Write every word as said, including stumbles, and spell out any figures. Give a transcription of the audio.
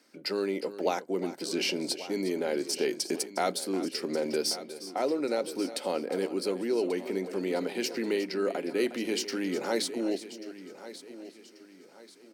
journey of black women physicians in the United States. It's absolutely tremendous. I learned an absolute ton, and it was a real awakening for me. I'm a history major. I did A P history in high school.